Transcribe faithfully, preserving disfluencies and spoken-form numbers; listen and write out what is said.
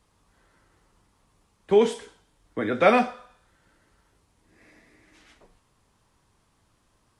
Toast when you're done.